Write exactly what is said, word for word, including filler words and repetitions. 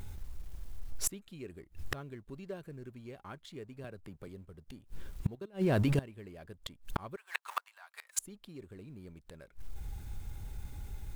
சீக்கியர்கள் தாங்கள் புதிதாக நிறுவிய ஆட்சி அதிகாரத்தை பயன்படுத்தி முகலாய அதிகாரிகளை அகற்றி அவர்களுக்கு பதிலாக சீக்கியர்களை நியமித்தனர்.